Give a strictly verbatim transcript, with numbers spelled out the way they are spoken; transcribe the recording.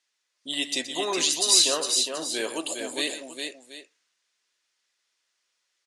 Il était bon logisticien et pouvait retrouver